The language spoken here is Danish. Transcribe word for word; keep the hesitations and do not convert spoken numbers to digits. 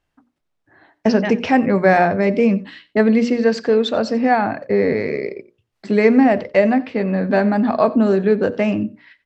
Altså, ja. Det kan jo være, være ideen. Jeg vil lige sige, der skrives også her, øh, glemme at anerkende, hvad man har opnået i løbet af dagen.